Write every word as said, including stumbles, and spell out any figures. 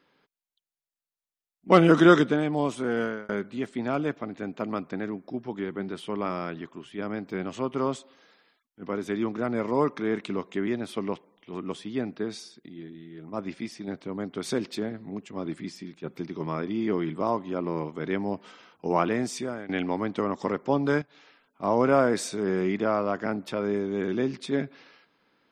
Bueno, yo creo que tenemos eh, diez finales para intentar mantener un cupo que depende sola y exclusivamente de nosotros. Me parecería un gran error creer que los que vienen son los, los, los siguientes y, y el más difícil en este momento es Elche, mucho más difícil que Atlético de Madrid o Bilbao, que ya los veremos, o Valencia en el momento que nos corresponde. Ahora es eh, ir a la cancha de, de Elche,